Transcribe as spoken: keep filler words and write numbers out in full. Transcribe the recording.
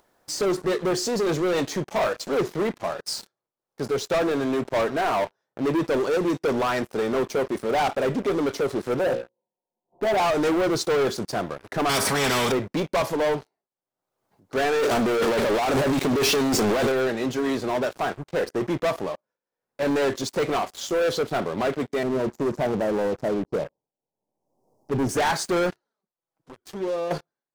So their, their season is really in two parts, really three parts, because they're starting in a new part now, and they beat the, they beat the Lions today. No trophy for that, but I do give them a trophy for this. Get out, and they were the story of September. Come out three and oh. They beat Buffalo. Granted, under like a lot of heavy conditions and weather and injuries and all that. Fine, who cares? They beat Buffalo, and they're just taking off. Story of September. Mike McDaniel, Tua Tagovailoa, Tyreek Hill. The disaster with Tua